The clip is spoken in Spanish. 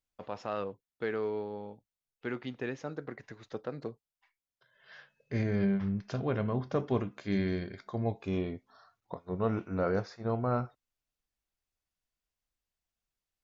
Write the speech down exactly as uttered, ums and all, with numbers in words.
ha pasado, pero, pero qué interesante porque te gusta tanto. Eh, está buena, me gusta porque es como que cuando uno la ve así nomás,